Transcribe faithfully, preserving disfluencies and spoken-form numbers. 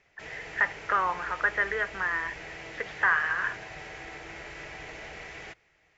คัดกรองเขาก็จะเลือกมาศึกษา